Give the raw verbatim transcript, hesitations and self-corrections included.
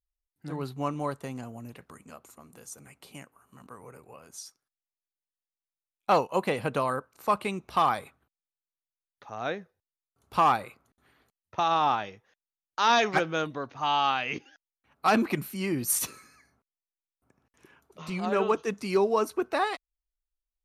There was one more thing I wanted to bring up from this, and I can't remember what it was. Oh, okay, Hadar. Fucking pie. Pie? Pie. Pie. I remember I... pie. I'm confused. Do you I know don't... what the deal was with that?